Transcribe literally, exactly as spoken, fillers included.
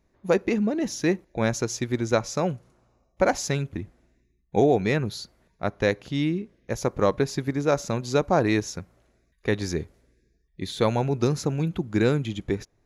vai permanecer com essa civilização para sempre, ou ao menos até que essa própria civilização desapareça. Quer dizer, isso é uma mudança muito grande de perspectiva.